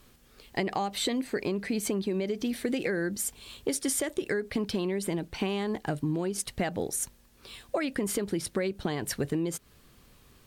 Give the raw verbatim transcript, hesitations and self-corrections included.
An option for increasing humidity for the herbs is to set the herb containers in a pan of moist pebbles. Or you can simply spray plants with a mist.